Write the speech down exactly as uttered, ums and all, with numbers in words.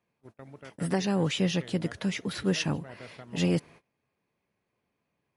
Zdarzało się, że kiedy ktoś usłyszał, że jest